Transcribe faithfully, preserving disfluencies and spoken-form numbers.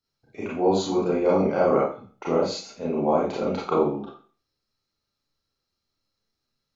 It was with a young Arab dressed in white and gold.